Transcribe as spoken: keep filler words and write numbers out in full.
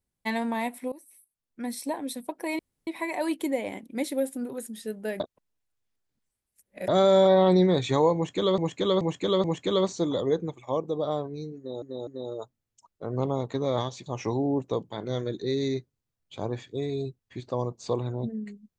يعني لو معايا فلوس، مش لا مش هفكر يعني في حاجة قوي كده، يعني ماشي بس صندوق، بس مش للدرجة. آه يعني ماشي. هو مشكلة بس مشكلة بس مشكلة بس مشكلة بس اللي قابلتنا في الحوار ده بقى مين؟ ان انا كده هصرف على شهور، طب هنعمل ايه؟ مش عارف ايه، مفيش طبعا اتصال هناك. مم.